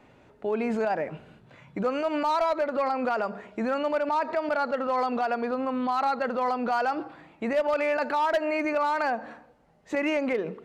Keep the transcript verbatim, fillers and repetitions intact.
പോലീസുകാരെ. ഇതൊന്നും മാറാത്തിടത്തോളം കാലം, ഇതിനൊന്നും ഒരു മാറ്റം വരാത്തിടത്തോളം കാലം, ഇതൊന്നും മാറാത്തിടത്തോളം കാലം ഇതേപോലെയുള്ള കാടൻ നീതികളാണ് ശരിയെങ്കിൽ